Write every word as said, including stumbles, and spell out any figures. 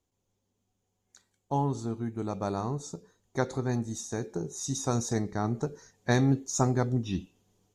onze rue de la Balance, quatre-vingt-dix-sept, six cent cinquante, M'Tsangamouji